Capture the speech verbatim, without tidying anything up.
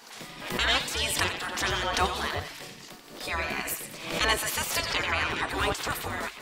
I teased Doctor John Dolan. Here he is. And his assistant and Ram are going to perform